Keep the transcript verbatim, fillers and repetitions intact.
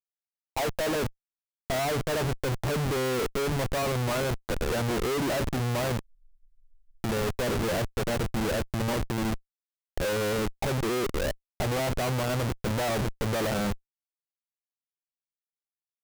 عايز اسالك عايز اسالك انت بتحب ايه المطاعم المعينه، يعني ايه الاكل المعين، شرقي اكل غربي اكل مصري، أه بتحب ايه انواع طعام معينه بتحبها او بتفضلها يعني؟